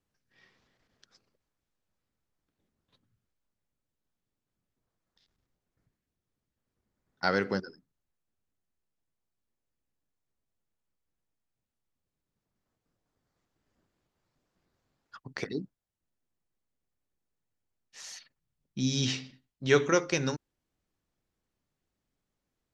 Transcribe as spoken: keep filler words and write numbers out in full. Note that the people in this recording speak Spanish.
A ver, cuéntame. Ok. Y yo creo que nunca